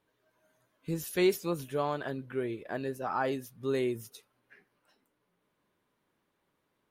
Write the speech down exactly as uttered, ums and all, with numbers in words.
His face was drawn and grey, and his eyes blazed.